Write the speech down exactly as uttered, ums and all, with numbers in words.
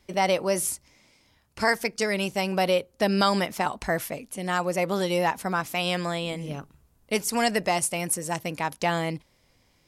that it was perfect or anything, but it the moment felt perfect, and I was able to do that for my family, and yeah. it's one of the best dances I think I've done.